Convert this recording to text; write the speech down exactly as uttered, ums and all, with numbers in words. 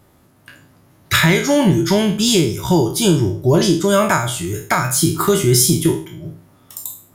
台中女中毕业以后，进入国立中央大学大气科学系就读。